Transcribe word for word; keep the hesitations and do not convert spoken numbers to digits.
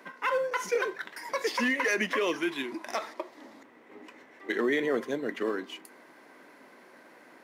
You didn't get any kills, did you? Wait, are we in here with him or George?